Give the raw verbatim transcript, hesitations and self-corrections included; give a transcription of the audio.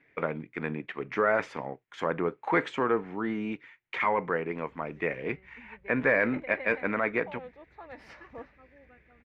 that I'm going to need to address. I'll, so I do a quick sort of recalibrating of my day, and then and, and then I get to